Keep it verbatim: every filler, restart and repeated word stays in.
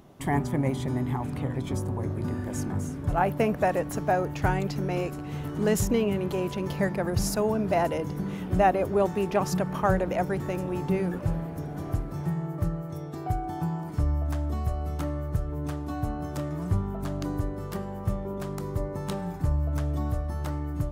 Transformation in healthcare is just the way we do business. But I think that it's about trying to make listening and engaging caregivers so embedded that it will be just a part of everything we do.